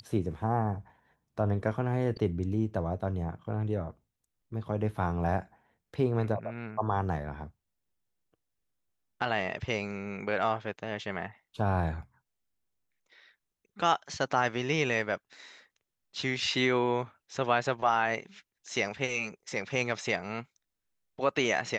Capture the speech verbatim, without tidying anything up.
สี่สิบห้าตอนนั้นก็ค่อนข้างที่จะติดบิลลี่แต่ว่าตอนเนี้ยค่อนข้างที่แบบไม่ค่อยได้ฟังแล้วเพลงมันจะแบบอืมประมาณไหนเหรอครับอะไรอะเพลง Bird of a Feather ใช่ไหม ใช่ครับก็สไตล์บิลลี่เลยแบบชิลๆสบายๆเสียงเพลงเสียงเพลงกับเสียงปกติอะเสียง